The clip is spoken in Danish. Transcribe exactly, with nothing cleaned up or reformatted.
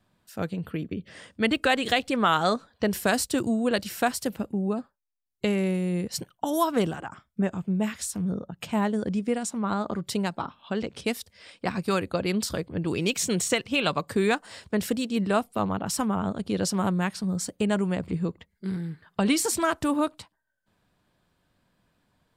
fucking creepy. Men det gør de rigtig meget den første uge, eller de første par uger. Øh, sådan overvælder dig med opmærksomhed og kærlighed, og de ved dig så meget, og du tænker bare, hold da kæft, jeg har gjort et godt indtryk, men du er ikke sådan selv helt op at køre, men fordi de lovebomber dig så meget, og giver dig så meget opmærksomhed, så ender du med at blive hugt. Mm. Og lige så snart du er hugt,